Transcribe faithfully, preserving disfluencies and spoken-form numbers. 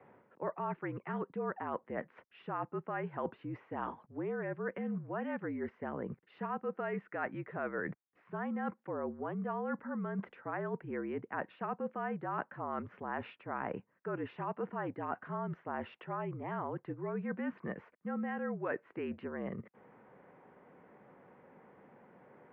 or offering outdoor outfits, Shopify helps you sell. Wherever and whatever you're selling, Shopify's got you covered. Sign up for a one dollar per month trial period at shopify.com slash try. Go to shopify.com slash try now to grow your business, no matter what stage you're in.